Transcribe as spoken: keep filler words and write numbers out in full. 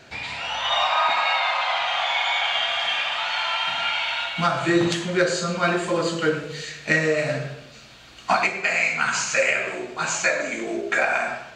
Uma vez a gente conversando, o Ali falou assim pra mim, é, olha bem, Marcelo, Marcelo Yuca,